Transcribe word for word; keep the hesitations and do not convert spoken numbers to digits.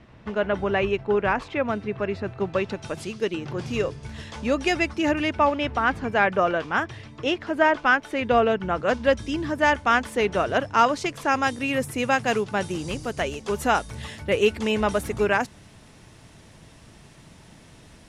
गर्न बोलाइएको राष्ट्रिय मन्त्री परिषदको बैठकपछि गरिएको थियो। योग्य व्यक्तिहरूले पाउने पाँच हजार डलरमा एक हजार पाँच सय डलर नगद र तीन हजार पाँच सय डलर आवश्यक सामग्री र सेवाका रूपमा दिइने बताइएको छ र एक मेमा बसेको राष्ट्र